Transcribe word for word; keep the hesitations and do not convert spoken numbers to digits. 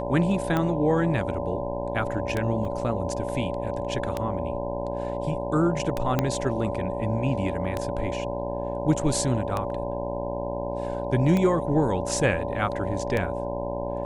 When he found the war inevitable, after General McClellan's defeat at the Chickahominy, he urged upon Mister Lincoln immediate emancipation, which was soon adopted. The New York World said after his death,